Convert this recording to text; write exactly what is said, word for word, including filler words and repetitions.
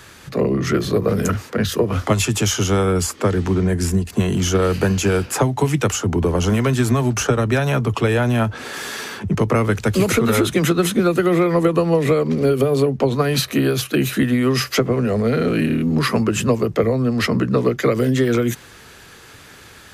To już jest zadanie państwowe. Pan się cieszy, że stary budynek zniknie i że będzie całkowita przebudowa, że nie będzie znowu przerabiania, doklejania i poprawek takich, No przede które... wszystkim, przede wszystkim dlatego, że no wiadomo, że węzeł poznański jest w tej chwili już przepełniony i muszą być nowe perony, muszą być nowe krawędzie, jeżeli